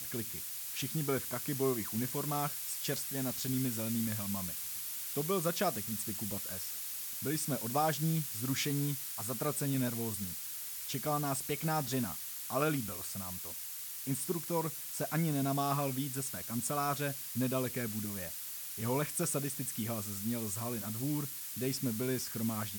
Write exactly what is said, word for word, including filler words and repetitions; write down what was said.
kliky. Všichni byli v kaki bojových uniformách s čerstvě natřenými zelenými helmami. To byl začátek výcviku Bat S. Byli jsme odvážní, zrušení a zatraceně nervózní. Čekala nás pěkná dřina, ale líbilo se nám to. Instruktor se ani nenamáhal vyjít ze své kanceláře v nedaleké budově. Jeho lehce sadistický hlas zněl z haly na dvůr, kde jsme byli shromážděni.